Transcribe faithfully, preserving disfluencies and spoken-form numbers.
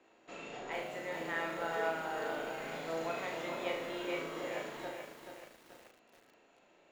I didn't have uh, the one hundred yet needed.